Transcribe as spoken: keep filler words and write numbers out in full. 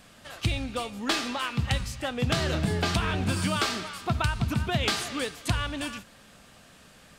King of rhythm, I'm exterminator. Bang the drum, pop up the bass with time in a